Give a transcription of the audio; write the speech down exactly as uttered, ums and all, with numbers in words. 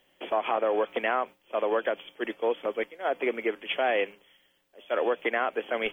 saw how they're working out, saw the workouts was pretty cool, so I was like, you know, I think I'm going to give it a try. And I started working out. They sent me